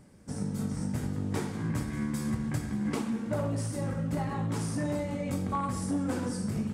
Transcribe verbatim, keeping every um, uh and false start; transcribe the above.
Though you're staring down the same monster as me.